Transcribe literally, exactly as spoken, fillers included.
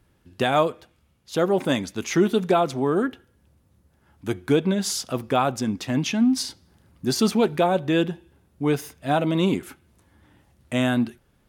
Doubt several things: the truth of God's word, the goodness of God's intentions. This is what God did with Adam and Eve. And